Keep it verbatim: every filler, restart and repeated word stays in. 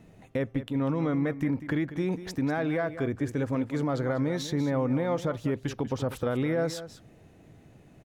Επικοινωνούμε με την Κρήτη. Στην άλλη άκρη της τηλεφωνικής μας γραμμής είναι ο νέος Αρχιεπίσκοπος Αυστραλίας,